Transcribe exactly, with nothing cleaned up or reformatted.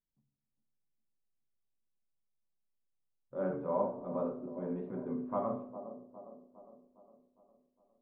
Äh, doch, aber das ist mir nicht mit dem Fahrrad.